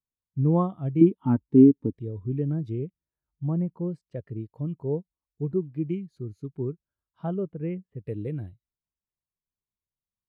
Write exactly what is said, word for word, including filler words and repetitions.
ᱱᱚᱣᱟ ᱟᱹᱰᱤ ᱟᱸᱴᱛᱮ ᱯᱟᱹᱛᱭᱟᱹᱣ ᱦᱩᱭᱞᱮᱱᱟ ᱡᱮ ᱢᱟᱱᱮᱠᱥᱚ ᱪᱟᱹᱠᱨᱤ ᱠᱷᱚᱱ ᱠᱚ ᱩᱰᱩᱠ ᱜᱤᱰᱤ ᱥᱩᱨᱥᱩᱯᱩᱨ ᱦᱟᱞᱚᱛ ᱨᱮ ᱥᱮᱴᱮᱨ ᱞᱮᱱᱟᱭ ᱾